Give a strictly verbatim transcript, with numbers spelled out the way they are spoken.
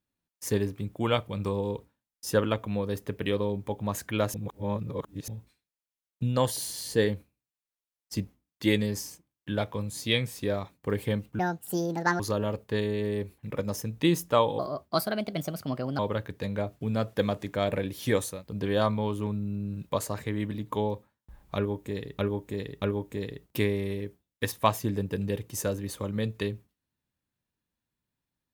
se desvincula cuando se habla como de este periodo un poco más clásico. No sé si tienes la conciencia, por ejemplo, no, sí, nos vamos al arte renacentista o, o, o solamente pensemos como que una obra que tenga una temática religiosa, donde veamos un pasaje bíblico, algo que, algo que, algo que, que es fácil de entender quizás visualmente.